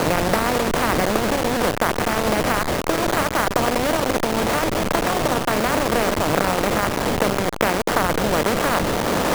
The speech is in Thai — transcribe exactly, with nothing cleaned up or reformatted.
ยังได้เลยค่ะแบบนี้ที่หยุดจัดให้นะคะคุณลูกค้าค่ะตอนนี้เรามีโปรโมชั่นก็ต้องรอไปหน้าโรงแรมของเรานะคะจะมีการต่อหัวด้วยค่ะ